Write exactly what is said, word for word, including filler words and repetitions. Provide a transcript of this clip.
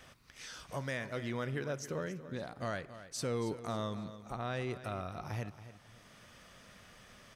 Oh man, okay, you want to hear that story? Yeah. All right. So um, I uh, I had